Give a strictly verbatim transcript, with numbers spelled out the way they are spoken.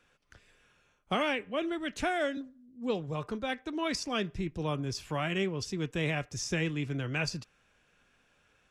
All right, when we return, we'll welcome back the Moist Line people on this Friday. We'll see what they have to say, leaving their message.